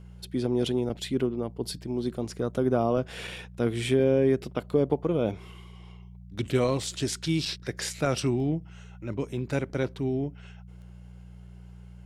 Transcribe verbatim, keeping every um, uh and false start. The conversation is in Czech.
spíš zaměření na přírodu, na pocity muzikantské a tak dále. Takže je to takové poprvé. Kdo z českých textařů nebo interpretů